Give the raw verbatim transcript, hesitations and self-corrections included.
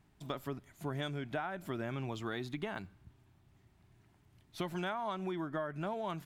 but for, for him who died for them and was raised again. So from now on, we regard no one